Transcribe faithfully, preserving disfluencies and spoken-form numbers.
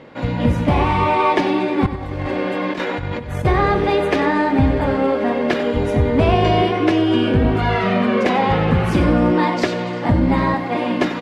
It's bad enough. Something's coming over me to make me wonder. Too much of nothing.